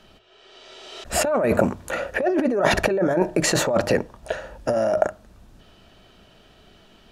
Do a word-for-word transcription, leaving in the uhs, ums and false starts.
السلام عليكم. في هذا الفيديو راح اتكلم عن اكسسوارتين. آه